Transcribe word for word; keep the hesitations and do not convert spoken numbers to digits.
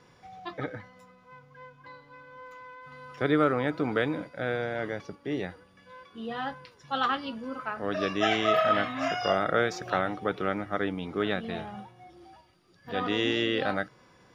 Tadi warungnya tumben eh, agak sepi ya? Iya, sekolahan libur kan. Oh, jadi anak sekolah, eh sekarang kebetulan hari Minggu ya, Teh. Iya. Jadi anak